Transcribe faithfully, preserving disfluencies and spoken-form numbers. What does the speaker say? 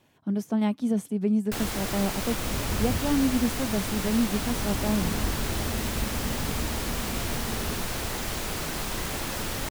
On dostal nějaký zaslíbení z Ducha Svatého. A teď, jak já můžu dostat zaslíbení z Ducha Svatého?